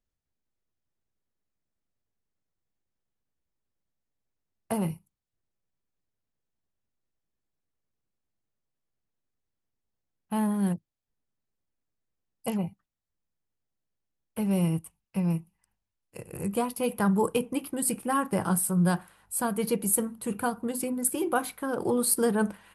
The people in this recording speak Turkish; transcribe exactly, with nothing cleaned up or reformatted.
Evet. Ha, evet. Evet. Evet. E, Gerçekten bu etnik müzikler de aslında sadece bizim Türk halk müziğimiz değil, başka ulusların